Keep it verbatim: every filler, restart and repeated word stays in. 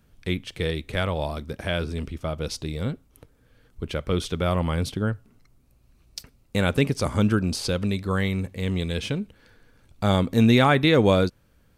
H K catalog that has the M P five S D in it, which I post about on my Instagram. And I think it's one hundred seventy grain ammunition. Um, and the idea was